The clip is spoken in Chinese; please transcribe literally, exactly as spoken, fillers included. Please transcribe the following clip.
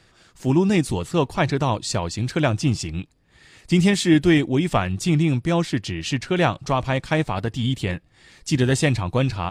辅路内左侧快车道小型车辆禁行。今天是对违反禁令标示指示车辆抓拍开罚的第一天，记者在现场观察，